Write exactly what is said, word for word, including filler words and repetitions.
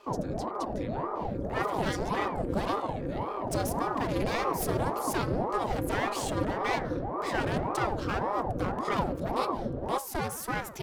जिसको परिणाम स्वरूप सन दो हज़ार सोलह में भारत चौहान मुक्त भाई बने विश्व स्वास्थ्य